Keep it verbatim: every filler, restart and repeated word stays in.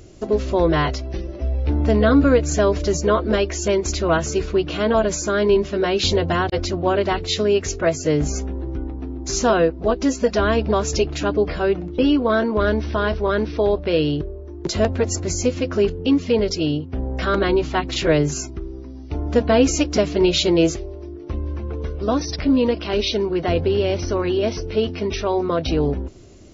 format. The number itself does not make sense to us if we cannot assign information about it to what it actually expresses. So, what does the diagnostic trouble code B one one five one four B interpret specifically for Infiniti car manufacturers? The basic definition is lost communication with A B S or E S P control module.